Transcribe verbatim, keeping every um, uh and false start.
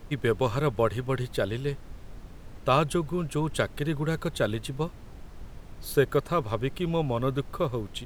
ଇ ବ୍ୟବହାର ବଢ଼ି ବଢ଼ି ଚାଲିଲେ, ତା' ଯୋଗୁଁ ଯୋଉ ଚାକିରିଗୁଡ଼ାକ ଚାଲିଯିବ, ସେ କଥା ଭାବିକି ମୋ' ମନଦୁଃଖ ହଉଚି ।